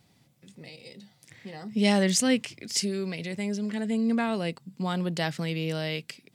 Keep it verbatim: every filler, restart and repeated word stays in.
have made, you know? Yeah, there's, like, two major things I'm kind of thinking about. Like, one would definitely be, like,